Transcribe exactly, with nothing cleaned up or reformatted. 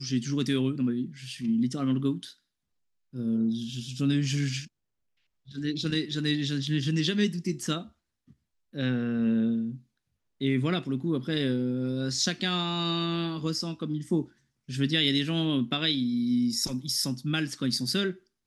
j'ai toujours été heureux dans ma vie. Je suis littéralement le GOAT. Euh, j'en ai, je, je, j'en ai, j'en ai, j'en ai, j'en ai, je n'ai jamais douté de ça. Euh, et voilà, pour le coup, après, euh, chacun ressent comme il faut. Je veux dire, il y a des gens, pareil, ils, ils se sentent mal quand ils sont seuls.